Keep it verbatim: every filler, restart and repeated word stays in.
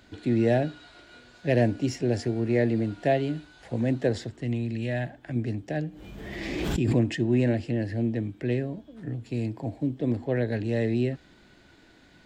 La actividad garantiza la seguridad alimentaria, fomenta la sostenibilidad ambiental y contribuye a la generación de empleo, lo que en conjunto mejora la calidad de vida